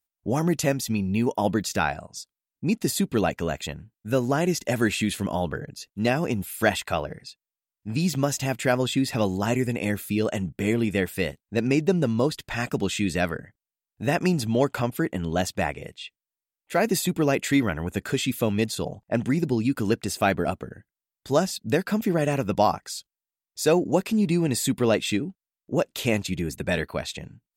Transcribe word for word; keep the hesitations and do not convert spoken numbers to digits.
Warmer temps mean new Allbirds styles. Meet the Superlight Collection, the lightest ever shoes from Allbirds, now in fresh colors. These must-have travel shoes have a lighter-than-air feel and barely-there fit that made them the most packable shoes ever. That means more comfort and less baggage. Try the Superlight Tree Runner with a cushy foam midsole and breathable eucalyptus fiber upper. Plus, they're comfy right out of the box. So, what can you do in a Superlight shoe? What can't you do is the better question.